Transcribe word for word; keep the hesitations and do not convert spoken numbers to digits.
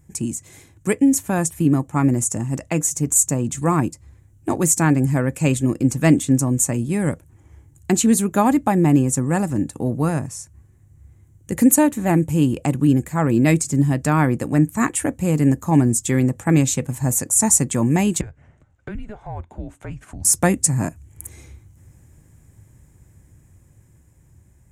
Britain's first female Prime Minister had exited stage right, notwithstanding her occasional interventions on, say, Europe, and she was regarded by many as irrelevant or worse. The Conservative M P Edwina Currie noted in her diary that when Thatcher appeared in the Commons during the premiership of her successor John Major, only the hardcore faithful spoke to her.